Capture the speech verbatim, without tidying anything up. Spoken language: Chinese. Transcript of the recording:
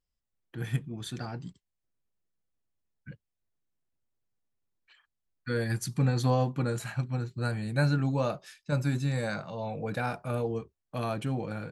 对，五十打底。对，这不能说不能算不能不算原因，但是如果像最近，呃，我家呃我呃就我